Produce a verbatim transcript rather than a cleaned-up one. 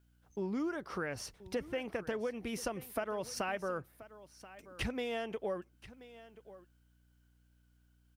ludicrous to think that there wouldn't be some federal cyber command or command or